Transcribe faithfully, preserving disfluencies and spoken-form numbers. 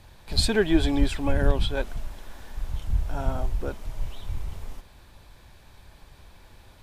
considered using these for my arrow set, uh, but